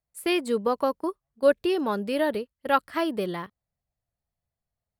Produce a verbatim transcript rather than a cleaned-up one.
ସେ ଯୁବକକୁ ଗୋଟିଏ ମନ୍ଦିରରେ ରଖାଇଦେଲା ।